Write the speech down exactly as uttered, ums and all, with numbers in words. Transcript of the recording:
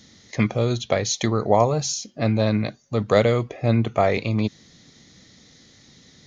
composed by Stuart Wallace, and then libretto penned by Amy.